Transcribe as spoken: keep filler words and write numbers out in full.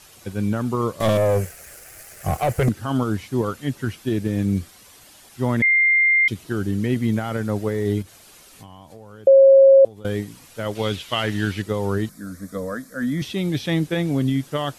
the number of uh, up-and-comers who are interested in joining security, maybe not in a way uh, or at they, that was five years ago or eight years ago. Are, are you seeing the same thing when you talk